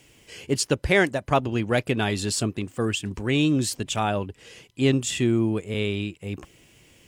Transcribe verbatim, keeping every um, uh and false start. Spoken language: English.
It's the parent that probably recognizes something first and brings the child into a a